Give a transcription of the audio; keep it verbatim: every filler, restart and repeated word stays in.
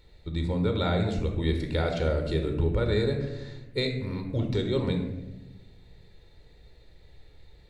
di von der Leyen, sulla cui efficacia chiedo il tuo parere, e mh, ulteriormente